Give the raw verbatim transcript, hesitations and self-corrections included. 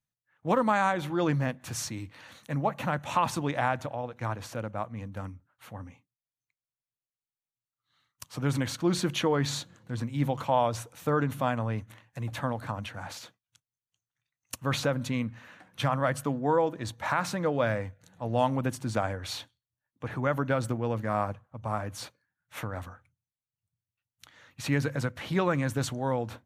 What are my eyes really meant to see? And what can I possibly add to all that God has said about me and done for me? So there's an exclusive choice, there's an evil cause, third and finally, an eternal contrast. Verse seventeen, John writes, the world is passing away along with its desires, but whoever does the will of God abides forever. You see, as, as appealing as this world